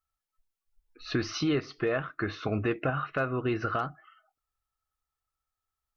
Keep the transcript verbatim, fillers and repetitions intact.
Ceux-ci espèrent que son départ favorisera